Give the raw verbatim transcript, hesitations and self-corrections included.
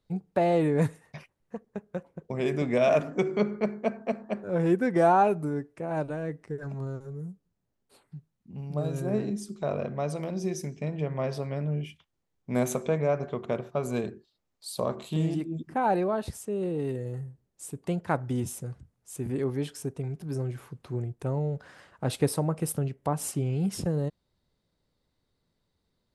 Império. O rei do gado. O rei do gado. Caraca, mano. Mas é É. isso, cara. É mais ou menos isso, entende? É mais ou menos nessa pegada que eu quero fazer. Só Entendi. que Cara, eu acho que você, você tem cabeça. Você vê, eu vejo que você tem muita visão de futuro. Então, acho que é só uma questão de paciência, né?